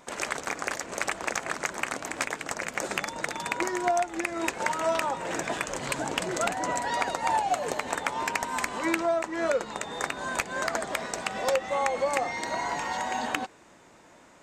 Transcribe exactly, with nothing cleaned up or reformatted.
love you, Paula. We love you. Oh, Paula.